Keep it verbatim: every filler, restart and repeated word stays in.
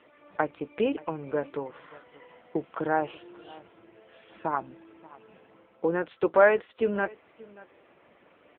А теперь он готов украсть сам. Он отступает в темноту.